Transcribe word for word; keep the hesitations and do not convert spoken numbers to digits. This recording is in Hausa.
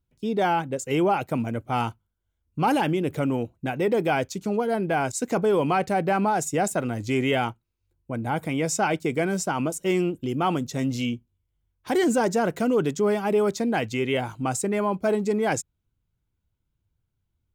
aƙida da tsayuwa akan manufa. Malam Aminu Kano na ɗaya daga cikin waɗanda suka baiwa mata dama a siyasar Najeriya, wanda hakan ya sa ake ganin sa a matsayin limamin canji. Har yanzu a jihar Kano da jihohin arewacin Najeriya masu neman farin jini a